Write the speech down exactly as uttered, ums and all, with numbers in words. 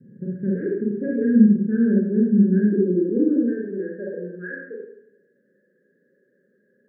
Расскажите, еще я написала ответ на многие любимые, многие, особенно мальчик.